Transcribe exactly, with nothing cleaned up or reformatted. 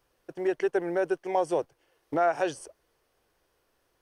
ثلاثمائة لتر من ماده المازوت مع حجز